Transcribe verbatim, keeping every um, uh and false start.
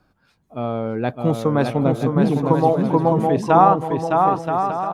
euh, la consommation euh, d'un contenu. Donc comment, comment on fait ça, on fait ça, ça, ça.